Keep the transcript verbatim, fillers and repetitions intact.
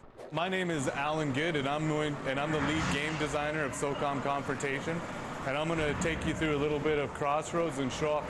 My name is Alan Good, and I'm going, and I'm the lead game designer of SOCOM Confrontation, and I'm going to take you through a little bit of Crossroads and show off